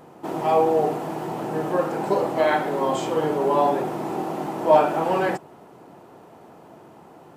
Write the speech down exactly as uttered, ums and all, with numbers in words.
I will revert the clip back and I'll show you the welding. But I want to